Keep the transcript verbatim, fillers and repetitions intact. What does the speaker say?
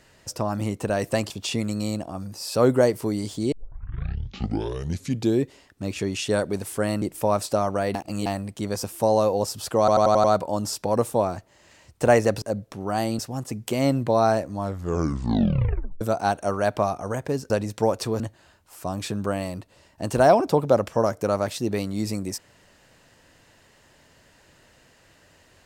time here today. Thanks for tuning in. I'm so grateful you're here. And if you do, make sure you share it with a friend, hit five-star rating, and give us a follow or subscribe on Spotify. Today's episode, a brains once again by my very over at Arepa. Arepa's that is brought to a Function brand. And today I want to talk about a product that I've actually been using this